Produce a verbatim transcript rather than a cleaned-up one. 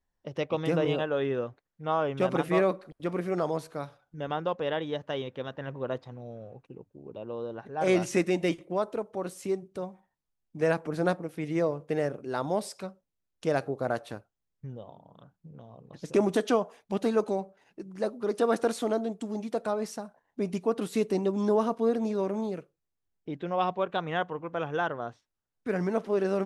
esté Qué comiendo ahí en el miedo. oído. No, y Yo me mando, prefiero, yo prefiero una mosca. me mando a operar y ya está, y que maten la cucaracha. No, qué locura, lo de las El larvas. setenta y cuatro por ciento de las personas prefirió tener la mosca que la cucaracha. No, no, no Es que, sé. muchacho, vos estáis loco. La cucaracha va a estar sonando en tu bendita cabeza veinticuatro siete. No, no vas a poder ni dormir. Y tú no vas a poder caminar por culpa de las larvas. Pero al menos podré dormir.